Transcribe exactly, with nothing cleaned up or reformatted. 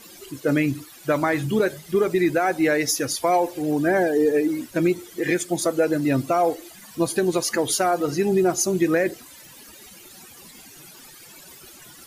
que também dá mais dura, durabilidade a esse asfalto, né? E, e também responsabilidade ambiental. Nós temos as calçadas, iluminação de L E D.